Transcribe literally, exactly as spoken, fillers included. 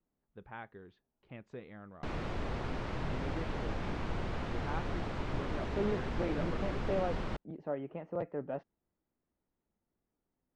the Packers, can't say Aaron Rodgers. You have to. So you, wait, you can't say like. You, sorry, you can't say like their best.